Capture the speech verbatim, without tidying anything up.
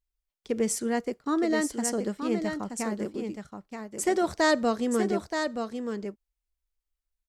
که به صورت کاملا تصادفی انتخاب کرده بودیم. سه دختر باقی مانده. سه دختر باقی مانده.